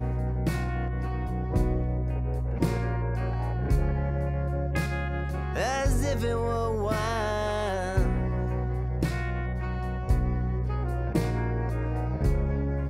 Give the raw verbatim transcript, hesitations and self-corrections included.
as if it were wine.